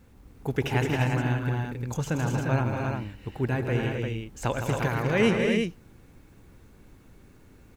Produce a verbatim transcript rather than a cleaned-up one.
กูไปแคสงานมาเป็นโฆษณามาฝรั่งแล้วกูได้ไปเซาท์แอฟริกาเว้ย